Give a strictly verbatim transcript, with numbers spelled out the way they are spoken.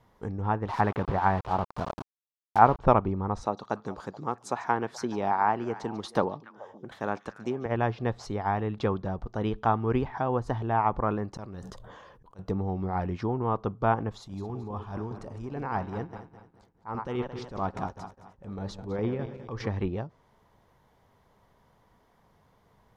أنه هذه الحلقة برعاية عرب ثيرابي. عرب ثيرابي منصة تقدم خدمات صحة نفسية عالية المستوى من خلال تقديم علاج نفسي عالي الجودة بطريقة مريحة وسهلة عبر الإنترنت. يقدمه معالجون وأطباء نفسيون مؤهلون تأهيلا عاليا عن طريق اشتراكات إما أسبوعية أو شهرية.